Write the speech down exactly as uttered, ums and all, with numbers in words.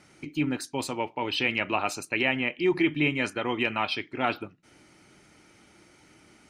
эффективных способов повышения благосостояния и укрепления здоровья наших граждан.